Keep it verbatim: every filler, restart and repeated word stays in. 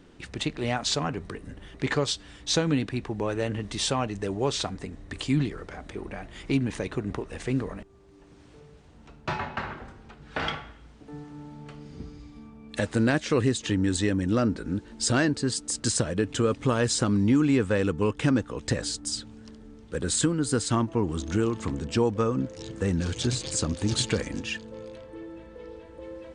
particularly outside of Britain, because so many people by then had decided there was something peculiar about Pildan, even if they couldn't put their finger on it. At the Natural History Museum in London, scientists decided to apply some newly available chemical tests. But as soon as the sample was drilled from the jawbone, they noticed something strange.